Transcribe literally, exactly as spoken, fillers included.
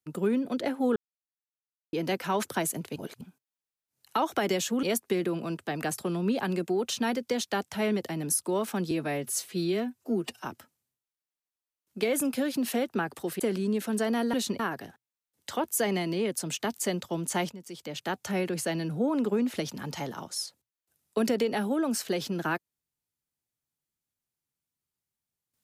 Grün und Erholung in der Kaufpreisentwicklung. Auch bei der Schulerstbildung und beim Gastronomieangebot schneidet der Stadtteil mit einem Score von jeweils vier gut ab. Gelsenkirchen-Feldmark profitiert der Linie von seiner lagischen Lage. Trotz seiner Nähe zum Stadtzentrum zeichnet sich der Stadtteil durch seinen hohen Grünflächenanteil aus. Unter den Erholungsflächen ragt